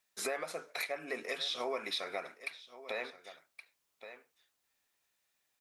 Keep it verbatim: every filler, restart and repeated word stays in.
ازاي مثلا تخلي القرش هو اللي يشغلك؟ فاهم؟